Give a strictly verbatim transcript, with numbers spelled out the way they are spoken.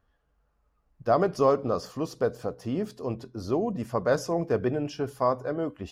Damit sollten das Flussbett vertieft und so die Verbesserung der Binnenschifffahrt ermöglicht